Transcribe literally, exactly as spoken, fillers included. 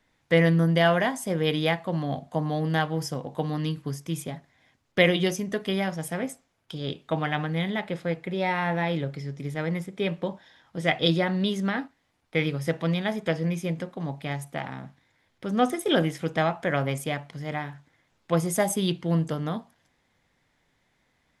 pero en donde ahora se vería como, como un abuso o como una injusticia. Pero yo siento que ella, o sea, ¿sabes? Que como la manera en la que fue criada y lo que se utilizaba en ese tiempo, o sea, ella misma, te digo, se ponía en la situación y siento como que hasta, pues no sé si lo disfrutaba, pero decía, pues era, pues es así y punto, ¿no?